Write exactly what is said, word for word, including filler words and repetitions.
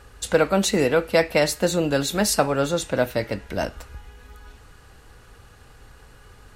però considero que aquest és un dels més saborosos per a fer aquest plat.